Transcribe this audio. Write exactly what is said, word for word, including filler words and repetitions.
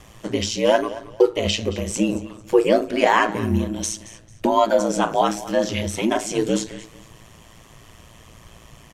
Neste ano, o teste do pezinho foi ampliado em Minas. Todas as amostras de recém-nascidos